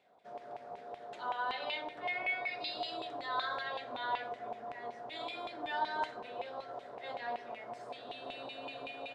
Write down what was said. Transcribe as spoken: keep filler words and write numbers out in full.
I am dreaming now, my dream has been revealed, and I can't see